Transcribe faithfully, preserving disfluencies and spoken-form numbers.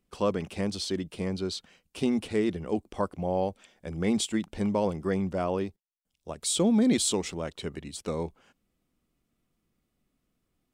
Club in Kansas City, Kansas, Kincaid and Oak Park Mall, and Main Street Pinball in Grain Valley. Like so many social activities, though,